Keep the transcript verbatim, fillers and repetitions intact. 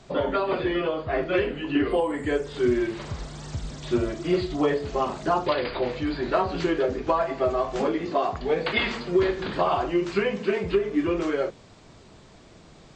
So that was showing us, I think, before we get to to East-West bar. That bar is confusing. That's to show you that the bar is an alcoholic bar. East-West bar. You drink, drink, drink, you don't know where.